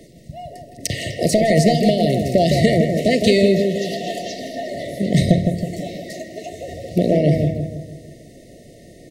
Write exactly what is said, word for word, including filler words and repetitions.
It's alright, it's not mine, but thank you. Might wanna